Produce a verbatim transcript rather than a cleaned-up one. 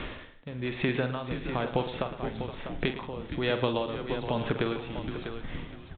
And this is another type of suffering because we have a lot of responsibility.